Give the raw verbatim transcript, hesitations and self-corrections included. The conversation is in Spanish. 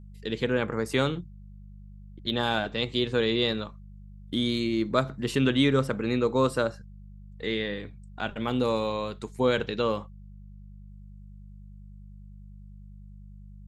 elegir una profesión y nada, tenés que ir sobreviviendo. Y vas leyendo libros, aprendiendo cosas, eh, armando tu fuerte, todo.